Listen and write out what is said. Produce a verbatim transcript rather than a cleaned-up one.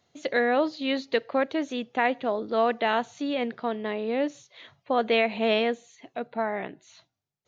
These earls used the courtesy title Lord Darcy and Conyers for their heirs apparent.